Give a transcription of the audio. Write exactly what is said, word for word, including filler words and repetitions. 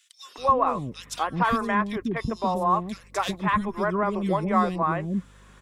Blowout. Uh, Tyrann Matthew has picked the ball off, gotten tackled right around the one-yard line.